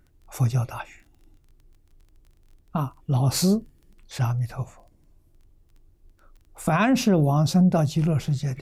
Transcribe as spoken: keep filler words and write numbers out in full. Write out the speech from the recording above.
佛教大学啊，老师是阿弥陀佛。凡是往生到极乐世界的，